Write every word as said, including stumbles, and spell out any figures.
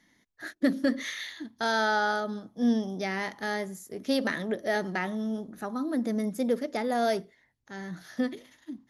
Ờ, ừm, dạ, ờ, s khi bạn được ờ, bạn phỏng vấn mình thì mình xin được phép trả lời. À,